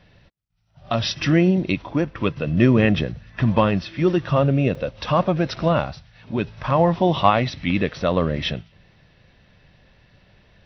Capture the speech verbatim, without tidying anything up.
A Stream equipped with the new engine combines fuel economy at the top of its class with powerful high-speed acceleration.